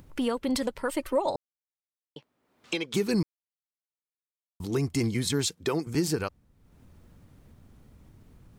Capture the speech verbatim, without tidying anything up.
be open to the perfect role. In a given LinkedIn users don't visit us.